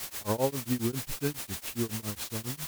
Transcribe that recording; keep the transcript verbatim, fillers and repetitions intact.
Are all of you interested that you are my sons?